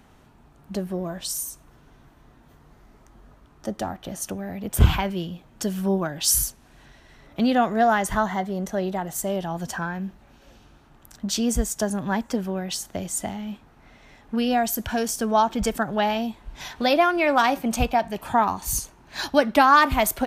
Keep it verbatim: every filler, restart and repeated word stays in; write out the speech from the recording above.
Divorce. The darkest word. It's heavy. Divorce. And you don't realize how heavy until you got to say it all the time. Jesus doesn't like divorce, they say. We are supposed to walk a different way. Lay down your life and take up the cross. What God has put